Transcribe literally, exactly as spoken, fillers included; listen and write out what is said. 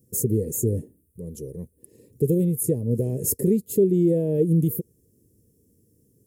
S B S, buongiorno. Da dove iniziamo? Da scriccioli uh, indifferenti.